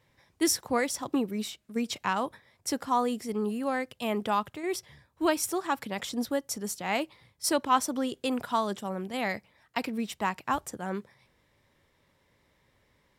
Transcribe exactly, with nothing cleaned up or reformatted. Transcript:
This course helped me reach, reach out to colleagues in New York and doctors who I still have connections with to this day, so possibly in college while I'm there, I could reach back out to them.